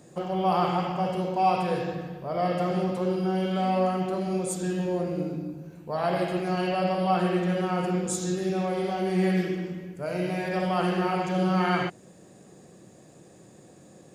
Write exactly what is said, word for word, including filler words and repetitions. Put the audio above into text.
اتقوا الله حق تقاته ولا تموتن إلا وأنتم مسلمون. وعليكم يا عباد الله بجماعة المسلمين وإمامهم، فإن يد الله مع الجماعة.